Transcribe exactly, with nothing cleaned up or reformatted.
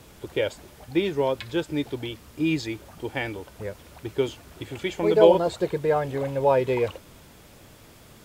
to cast. These rods just need to be easy to handle. Yeah. Because if you fish from we the boat... We don't want that sticking behind you in the way, do you?